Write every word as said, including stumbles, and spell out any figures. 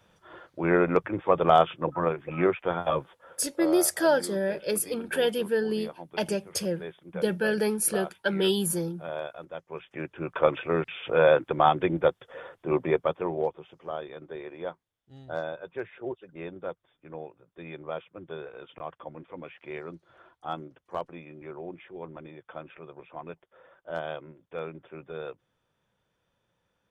We're looking for the last number of years to have... Japanese culture is incredibly addictive. Their buildings look amazing. Uh, and that was due to councillors uh, demanding that there would be a better water supply in the area. Mm. Uh, it just shows again that, you know, the investment uh, is not coming from Ascarin, and probably in your own show and many councillors that was on it, um, down through the